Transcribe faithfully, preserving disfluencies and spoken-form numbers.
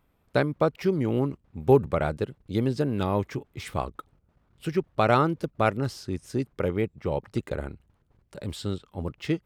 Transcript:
تمہِ پتہٕ چھُ میون بوٚڑ برادر ییٚمِس زن ناو چھُ اِشفاق سُہ چھُ پران تہٕ پرنس سۭتۍ سۭتۍ پریویٹ جاب تہِ کران تہٕ أمۍ سٕنز عمر چھِ۔